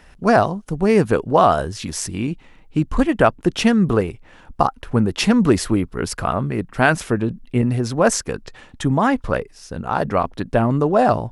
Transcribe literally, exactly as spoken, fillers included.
Well, the way of it was, you see, he put it up the chimbley, but when the chimbley sweepers come, it transferred it in his waistcoat to my place, and I dropped it down the well.